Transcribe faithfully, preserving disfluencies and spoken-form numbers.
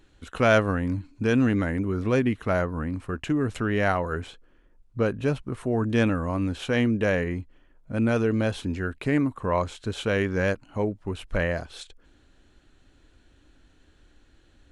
Clavering then remained with Lady Clavering for two or three hours, but just before dinner on the same day, another messenger came across to say that hope was past.